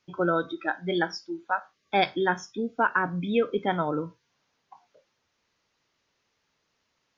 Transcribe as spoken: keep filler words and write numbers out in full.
ecologica della stufa è la stufa a bioetanolo.